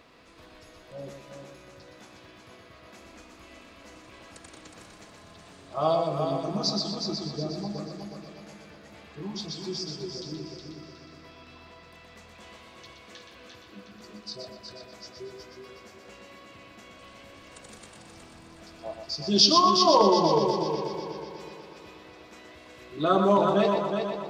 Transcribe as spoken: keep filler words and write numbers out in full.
Ah, comment ça se passe ce gazement? Comment ça se fait ce gazement? C'était chaud! La mort, mec, mec.